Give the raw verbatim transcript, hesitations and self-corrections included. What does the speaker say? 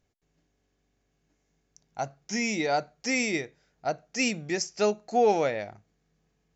а ты а ты а ты бестолковая